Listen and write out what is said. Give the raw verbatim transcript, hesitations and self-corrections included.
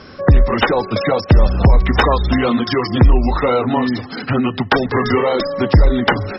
Не прощался часто, бабки в кассу, я надежней новых аэрмаксов. Я на тупом пробираюсь с начальником,